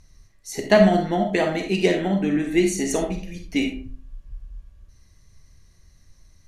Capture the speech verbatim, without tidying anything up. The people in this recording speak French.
Cet amendement permet également de lever ces ambiguïtés.